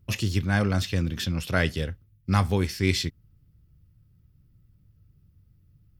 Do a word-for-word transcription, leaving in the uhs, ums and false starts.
και γυρνάει ο Λανς Χέντριξεν ο striker να βοηθήσει